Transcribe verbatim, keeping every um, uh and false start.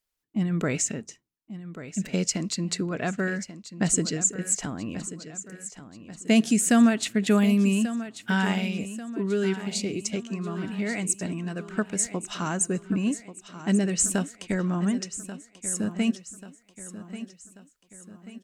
and embrace it. And embrace and pay attention to whatever messages it's telling you. Thank you so much for joining me. I really appreciate you taking a moment here and spending another purposeful pause with me, another self-care moment. So thank you.